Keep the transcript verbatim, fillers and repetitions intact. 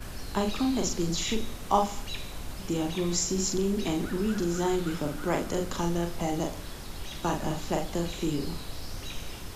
Icon has been stripped of their glossy skin and redesigned with a brighter colour palette but a flatter feel.